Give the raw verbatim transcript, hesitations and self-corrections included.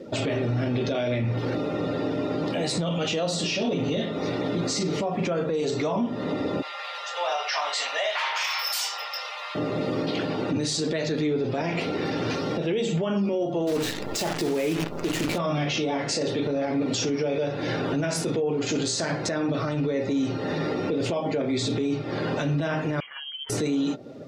Band and a dial in. And there's not much else to show in here. You can see the floppy drive bay is gone. There's no electronics in there. And this is a better view of the back. Now, there is one more board tucked away, which we can't actually access because I haven't got a screwdriver, and that's the board which would have sat down behind where the where the floppy drive used to be, and that now is the